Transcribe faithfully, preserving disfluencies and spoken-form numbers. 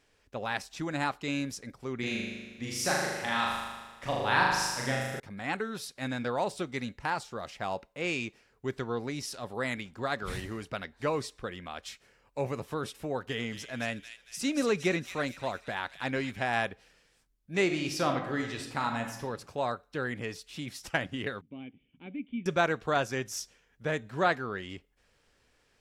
The last two and a half games, including the second half collapse against the Commanders, and then they're also getting pass rush help, A, with the release of Randy Gregory, who has been a ghost pretty much over the first four games, and then seemingly getting Frank Clark back. I know you've had maybe some egregious comments towards Clark during his Chiefs tenure, but I think he's a better presence than Gregory.